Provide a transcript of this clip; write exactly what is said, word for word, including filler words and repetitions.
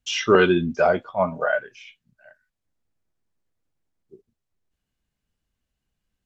shredded daikon radish.